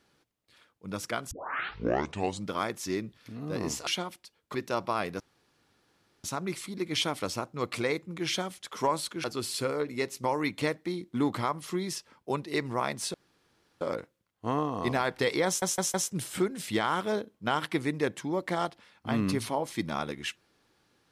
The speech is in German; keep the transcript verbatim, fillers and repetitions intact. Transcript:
Und das Ganze zweitausenddreizehn, ja. da ist geschafft mit dabei. Das, das haben nicht viele geschafft. Das hat nur Clayton geschafft, Cross geschafft, also Searle, jetzt Maury Cadby, Luke Humphreys und eben Ryan Searle. Ah. Innerhalb der ersten, ersten fünf Jahre nach Gewinn der Tourcard ein mhm. T V-Finale gespielt.